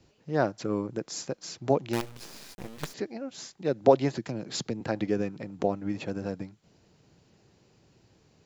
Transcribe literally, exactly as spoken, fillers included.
Yeah, so that's that's board games and just you know s- yeah board games to kind of spend time together and, and bond with each other, I think.